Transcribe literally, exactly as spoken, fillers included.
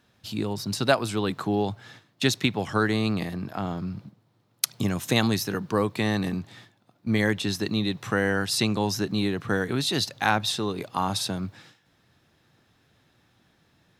heals. And so that was really cool. Just people hurting and, um, you know, families that are broken and marriages that needed prayer, singles that needed a prayer. It was just absolutely awesome.